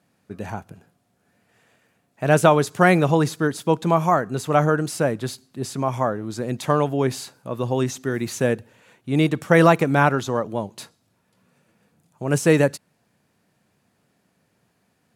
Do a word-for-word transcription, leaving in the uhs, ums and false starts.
would to happen. And as I was praying, the Holy Spirit spoke to my heart, and this is what I heard him say, just, just in my heart. It was an internal voice of the Holy Spirit. He said, you need to pray like it matters or it won't. I want to say that to